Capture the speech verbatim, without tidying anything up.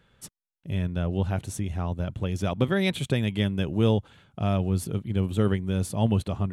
And uh, we'll have to see how that plays out. But very interesting, again, that Will uh, was uh, you know observing this almost one hundred